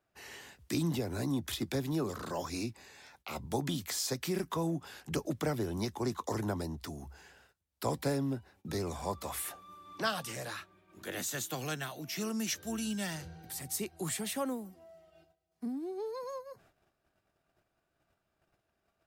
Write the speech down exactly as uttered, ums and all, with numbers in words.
Pinďa na ní připevnil rohy a Bobík sekyrkou doupravil několik ornamentů. Totem byl hotov. Nádhera. Kde ses tohle naučil, Myšpulíne? Přeci u Šošonu.